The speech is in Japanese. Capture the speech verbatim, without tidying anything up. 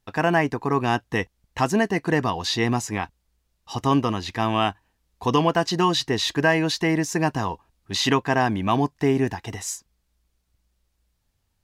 わからないところがあって尋ねてくれば教えますが、ほとんどの時間は子どもたち同士で宿題をしている姿を後ろから見守っているだけです。